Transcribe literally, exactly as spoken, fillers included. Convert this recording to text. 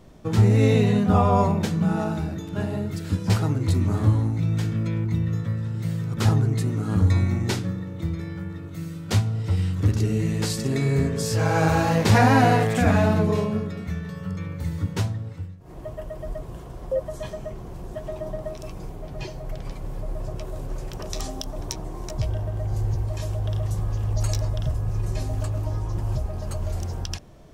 When all my plans are coming to my own, are coming to my own. The distance I have traveled.